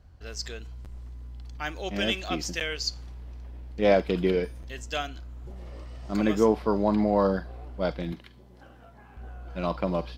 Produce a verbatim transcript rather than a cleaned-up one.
That's good. I'm opening yeah, upstairs. Yeah, okay, do it. It's done. I'm come gonna go for one more weapon, and I'll come up.